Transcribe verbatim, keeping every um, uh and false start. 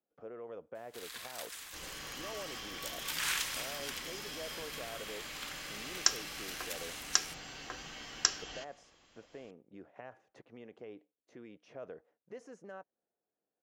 put it over the back of the couch. You don't want to do that. All right, take the guesswork out of it, communicate to each other. But that's the thing. You have to communicate to each other. This is not